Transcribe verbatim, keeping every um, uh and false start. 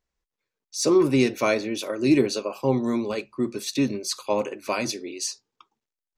Some of the advisors are leaders of a homeroom-like group of students called advisories.